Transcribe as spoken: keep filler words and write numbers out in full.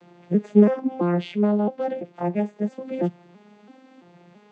It's not marshmallow, but I guess this will be it.